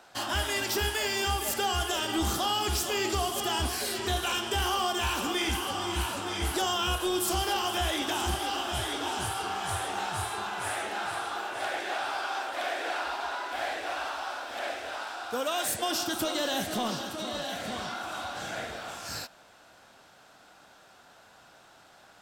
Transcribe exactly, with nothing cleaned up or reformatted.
همین که می افتادن رو خاک می گفتن به بنده ها رحمی یا ابو تراب ایدر. درست مشت تو گره کن.